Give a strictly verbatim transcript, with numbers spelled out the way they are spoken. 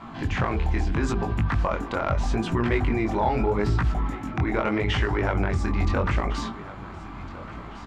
The trunk is visible, but uh, since we're making these long boys, we got to make sure we have nicely detailed trunks.